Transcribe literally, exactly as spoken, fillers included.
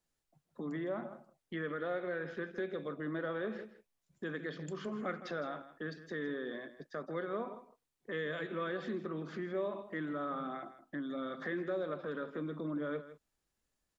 tu día y de verdad agradecerte que por primera vez, desde que se puso en marcha este, este acuerdo, eh, lo hayas introducido en la, en la agenda de la Federación de Comunidades